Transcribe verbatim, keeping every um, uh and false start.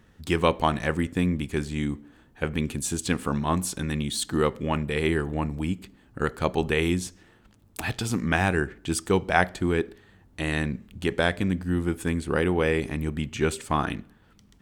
give up on everything because you have been consistent for months and then you screw up one day or one week or a couple days, that doesn't matter. Just go back to it and get back in the groove of things right away and you'll be just fine.